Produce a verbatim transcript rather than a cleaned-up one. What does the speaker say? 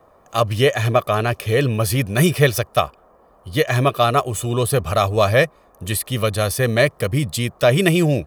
اب یہ احمقانہ کھیل مزید نہیں کھیل سکتا۔ یہ احمقانہ اصولوں سے بھرا ہوا ہے جس کی وجہ سے میں کبھی جیتتا ہی نہیں ہوں۔